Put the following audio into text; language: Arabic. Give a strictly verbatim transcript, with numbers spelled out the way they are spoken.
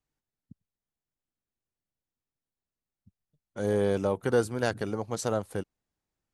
إيه لو كده يا زميلي هكلمك مثلا في